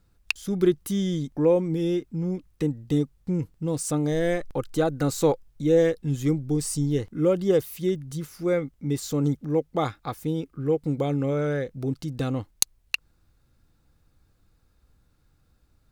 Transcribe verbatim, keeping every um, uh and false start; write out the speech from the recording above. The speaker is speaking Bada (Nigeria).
Subreti klɔ me nu tɛndɛ ku nɔ sangɛ ɔtia dansɔ yɛ nzuen bosi yɛ lɔdi yɛ fie di fuɛ me sɔni lɔkpa afin lɔkungba nɔɛ bonti danɔ.